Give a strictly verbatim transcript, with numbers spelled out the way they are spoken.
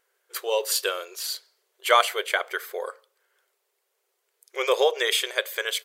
Twelve stones. Joshua chapter four. When the whole nation had finished